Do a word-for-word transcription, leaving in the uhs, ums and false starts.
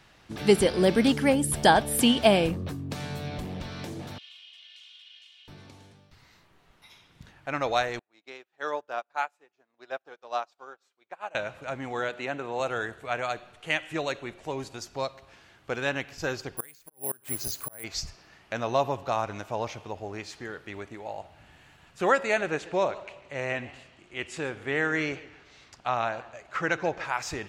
Visit liberty grace dot c a. I don't know why we gave Harold that passage and we left out the last verse. We gotta. I mean, we're at the end of the letter. I, I can't feel like we've closed this book. But then it says, the grace of our Lord Jesus Christ and the love of God and the fellowship of the Holy Spirit be with you all. So we're at the end of this book, and it's a very uh, critical passage